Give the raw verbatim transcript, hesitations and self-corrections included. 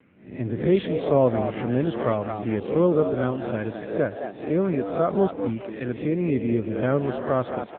and the patient solving a tremendous problem, he had toiled up the mountainside of success, scaling its topmost peak and obtaining a view of the boundless prospect.